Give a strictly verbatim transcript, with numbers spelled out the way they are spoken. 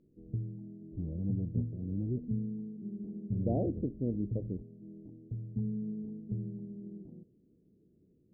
Yeah, I'm gonna make a name of it. That is just gonna be fucking